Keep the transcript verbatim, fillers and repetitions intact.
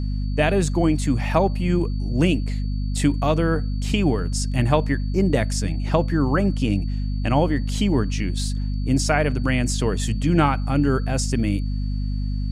That is going to help you link to other keywords and help your indexing, help your ranking, and all of your keyword juice inside of the brand story. So do not underestimate